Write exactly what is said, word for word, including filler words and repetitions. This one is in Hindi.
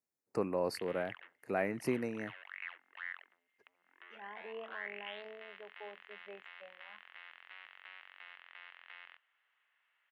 तो लॉस हो रहा है, क्लाइंट्स ही नहीं है। यार ये ऑनलाइन जो कोर्सेज बेचते हैं ना